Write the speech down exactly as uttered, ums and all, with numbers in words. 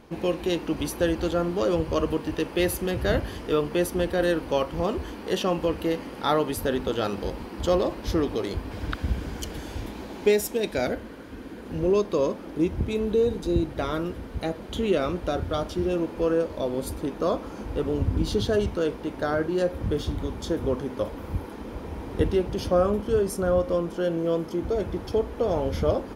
সম্পর্কে একটু বিস্তারিত জানব এবং পরবর্তীতে পেসমেকার এবং পেসমেকারের গঠন এ সম্পর্কে আরও বিস্তারিত জানব। চলো শুরু করি। পেসমেকার মূলত হৃৎপিণ্ডের যেই ডান অ্যাট্রিয়াম তার প্রাচীরের উপরে অবস্থিত এবং বিশেষায়িত একটি কার্ডিয়াক পেশিগুচ্ছে গঠিত। এটি একটি স্বয়ংক্রিয় স্নায়ুতন্ত্রে নিয়ন্ত্রিত একটি ছোট্ট অংশ